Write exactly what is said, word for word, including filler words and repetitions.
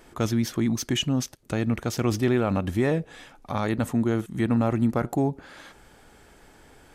ukazují svoji úspěšnost. Ta jednotka se rozdělila na dvě a jedna funguje v jednom národním parku.